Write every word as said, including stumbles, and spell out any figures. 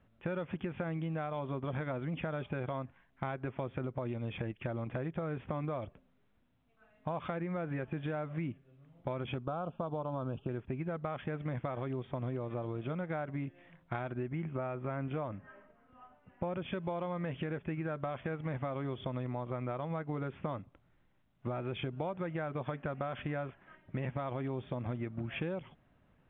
ترافیک سنگین در آزادراه قزوین کرج تهران حد فاصله پایان شهید کلانتری تا استاندارد. آخرین وضعیت جوی: بارش برف و باران و مه گرفتگی در برخی از محورهای استانهای آذربایجان غربی، اردبیل و زنجان. بارش باران و مه گرفتگی در برخی از محورهای استانهای مازندران و گلستان. وزش باد و گرد و خاک در برخی از محورهای استانهای بوشهر،